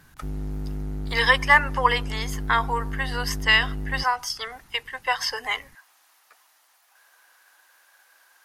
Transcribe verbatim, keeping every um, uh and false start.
Il réclame pour l'Église un rôle plus austère, plus intime et plus personnel.